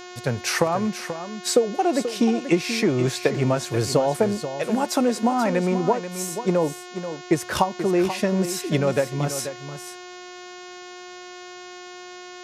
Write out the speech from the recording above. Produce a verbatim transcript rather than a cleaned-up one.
President Trump. Trump. So what are the so key are the issues key that he must resolve, he must resolve and, and what's on his mind? On his I mean, what's, I mean, what's, you know, you know his calculations, his calculations you know, that he must, you know, that he must